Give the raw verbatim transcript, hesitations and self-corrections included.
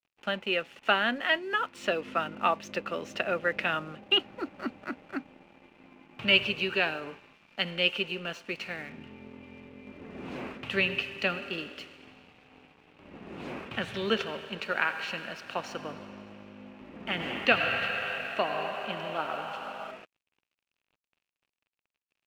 Plenty of fun and not so fun obstacles to overcome. Naked you go, and naked you must return. Drink, don't eat. As little interaction as possible. And don't fall in love.